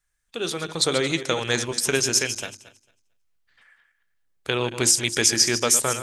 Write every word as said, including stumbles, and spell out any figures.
Pero es una consola viejita, una Xbox trescientos sesenta. Pero pues mi P C sí es bastante